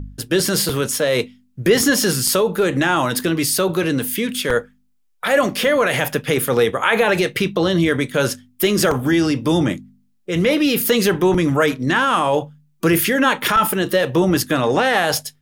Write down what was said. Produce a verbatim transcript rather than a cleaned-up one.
Businesses would say, business is so good now and it's going to be so good in the future. I don't care what I have to pay for labor. I got to get people in here because things are really booming. And maybe if things are booming right now, but if you're not confident that boom is going to last,